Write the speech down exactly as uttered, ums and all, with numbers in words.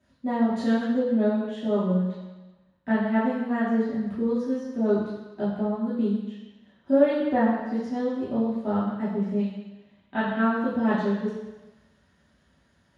Now turn the road shoreward, and having landed and pulled his boat upon the beach, hurried back to tell the old farmer everything, and how the badger was